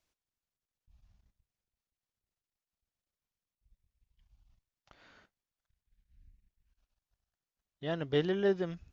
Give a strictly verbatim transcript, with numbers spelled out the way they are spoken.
Yani belirledim.